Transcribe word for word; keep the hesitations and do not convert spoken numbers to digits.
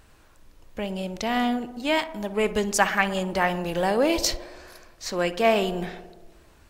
Bring him down, yeah, and the ribbons are hanging down below it. So again,